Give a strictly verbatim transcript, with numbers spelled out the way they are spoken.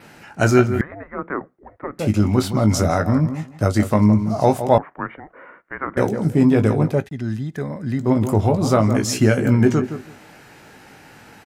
Also, also weniger der Untertitel, muss man sagen, da Sie vom Aufbau sprechen. Der, weniger der Untertitel Liebe und Gehorsam ist hier im Mittelpunkt.